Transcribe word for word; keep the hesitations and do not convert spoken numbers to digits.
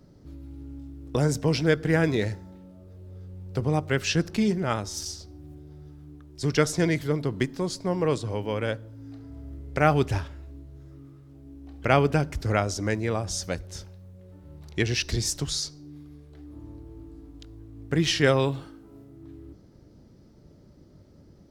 len zbožné prianie. To bola pre všetkých nás, zúčastnených v tomto bytostnom rozhovore, pravda. Pravda, ktorá zmenila svet. Ježiš Kristus prišiel